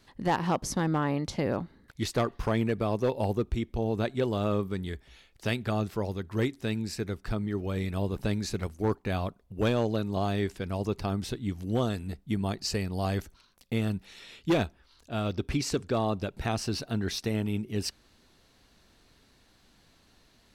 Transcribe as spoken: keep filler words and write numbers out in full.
that helps my mind too. You start praying about the, all the people that you love, and you thank God for all the great things that have come your way and all the things that have worked out well in life and all the times that you've won, you might say, in life. And yeah, uh, the peace of God that passes understanding is